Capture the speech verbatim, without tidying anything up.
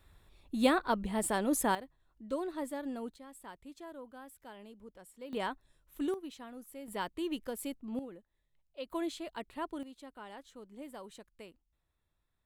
या अभ्यासानुसार, दोन हजार नऊच्या साथीच्या रोगास कारणीभूत असलेल्या फ्लू विषाणूचे जातीविकसित मूळ एकोणीसशे अठरा पूर्वीच्या काळात शोधले जाऊ शकते.